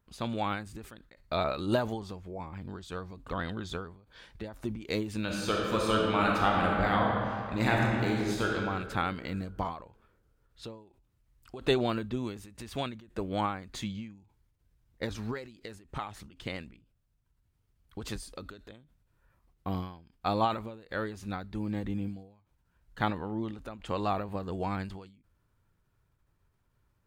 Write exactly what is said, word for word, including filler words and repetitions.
some wines, different uh, levels of wine, Reserva, Grand Reserva. They have to be aged in a certain, for a certain amount of time in a barrel, and they have to be aged a certain amount of time in a bottle. So what they want to do is they just want to get the wine to you as ready as it possibly can be, which is a good thing. Um, a lot of other areas are not doing that anymore. Kind of a rule of thumb to a lot of other wines where you